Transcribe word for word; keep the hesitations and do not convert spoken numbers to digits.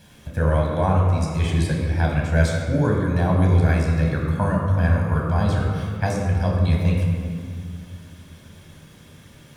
There are a lot of these issues that you haven't addressed, or you're now realizing that your current planner or advisor hasn't been helping you think